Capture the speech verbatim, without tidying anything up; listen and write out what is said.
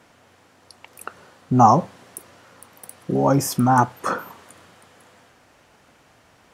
Now voice map.